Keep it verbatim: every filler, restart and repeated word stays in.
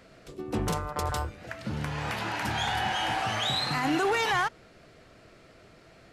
And the winner